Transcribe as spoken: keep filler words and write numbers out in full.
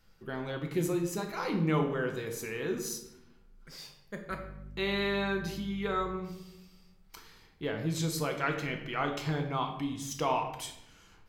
ground layer because he's like, I know where this is. And he, um, yeah, he's just like, I can't be, I cannot be stopped.